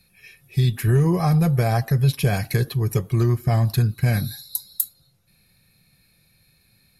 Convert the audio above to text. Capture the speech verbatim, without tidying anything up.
He drew on the back of his jacket with a blue fountain pen.